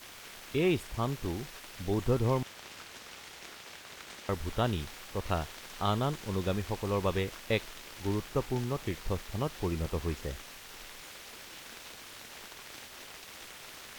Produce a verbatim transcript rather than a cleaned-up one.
এই স্থানটো বৌদ্ধ ধৰ্মৰ ভূটানী তথা আন আন অনুগামীসকলৰ বাবে এক গুৰুত্বপূৰ্ণ তীৰ্থস্থানত পৰিণত হৈছে।